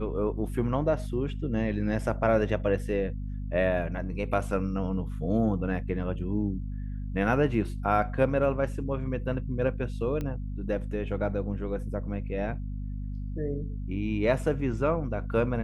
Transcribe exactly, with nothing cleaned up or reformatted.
o, o filme não dá susto, né? Ele nessa parada de aparecer é, ninguém passando no, no fundo, né? Aquele negócio de uh, nem nada disso. A câmera ela vai se movimentando em primeira pessoa, né? Tu deve ter jogado algum jogo assim, sabe como é que é? Sim. E essa visão da câmera